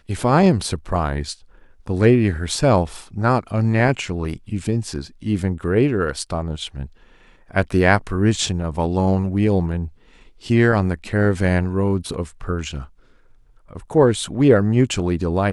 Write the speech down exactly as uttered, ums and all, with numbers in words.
If I am surprised, the lady herself not unnaturally evinces even greater astonishment at the apparition of a lone wheelman here on the caravan roads of Persia. Of course, we are mutually delighted.